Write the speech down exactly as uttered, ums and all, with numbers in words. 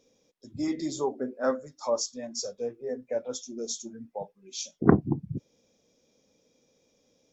The gate is open every Thursday and Saturday and caters to the student population.